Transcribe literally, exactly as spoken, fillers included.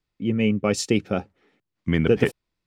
you mean by steeper? I mean the, the pit